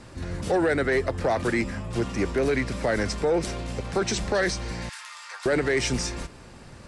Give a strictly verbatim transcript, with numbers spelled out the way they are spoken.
or renovate a property with the ability to finance both the purchase price, renovations,